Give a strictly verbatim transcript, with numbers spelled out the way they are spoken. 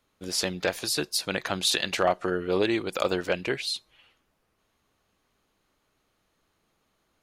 the same deficits when it comes to interoperability with other vendors?